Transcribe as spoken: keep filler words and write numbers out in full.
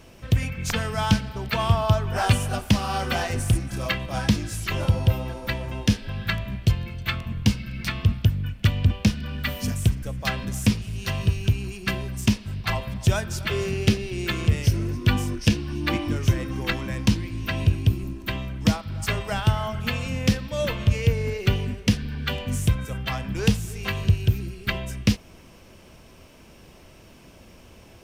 Picture on the wall, Rastafari sit up on his throne. Just sit up on the seat of judgment.